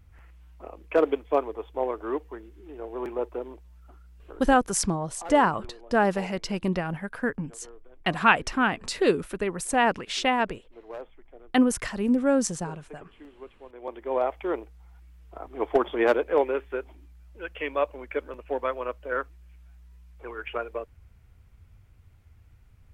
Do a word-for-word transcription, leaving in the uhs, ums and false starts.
um, kind of been fun with a smaller group. We, you know, really let them... Without the smallest doubt, Diva had taken down her curtains. And high time, too, for they were sadly shabby, and was cutting the roses out of them. Choose which one they wanted to go after, and um, you know, fortunately, had an illness that, that came up, and we couldn't run the four by one up there, and we were excited about